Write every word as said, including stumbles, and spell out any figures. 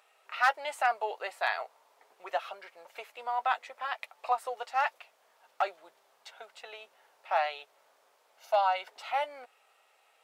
Had Nissan bought this out with a one hundred fifty mile battery pack plus all the tech, I would totally pay five, ten